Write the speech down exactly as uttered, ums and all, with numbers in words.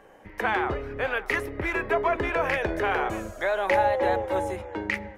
And I just beat it up, I need a hand towel. Girl, don't hide that pussy.